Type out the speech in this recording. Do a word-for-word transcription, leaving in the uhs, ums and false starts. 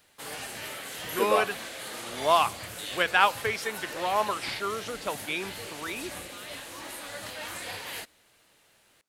Good, Good luck. luck. Without facing DeGrom or Scherzer till game three?